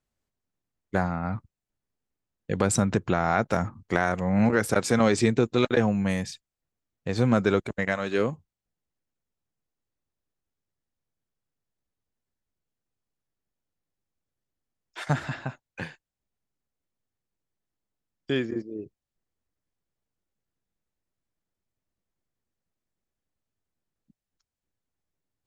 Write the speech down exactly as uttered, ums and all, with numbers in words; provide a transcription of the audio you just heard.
Claro, es bastante plata. Claro, uno gastarse novecientos dólares un mes. Eso es más de lo que me gano yo. Sí, sí, sí.